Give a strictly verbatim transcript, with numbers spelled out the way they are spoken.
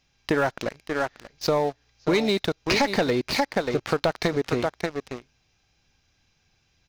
directly. Directly. So, so we need to calculate, calculate the productivity. productivity.